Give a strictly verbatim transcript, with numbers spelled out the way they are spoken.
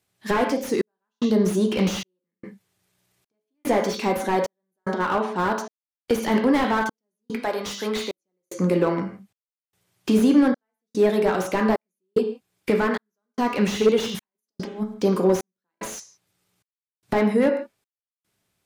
reitet zu überraschendem Sieg in Schweden. Der Vielseitigkeitsreiterin Sandra Auffahrt ist ein unerwarteter Sieg bei den Springspezialisten gelungen. Die siebenunddreißigjährige aus Ganderkesee gewann am Sonntag im schwedischen Falsterbo den großen Preis. Beim Höhepunkt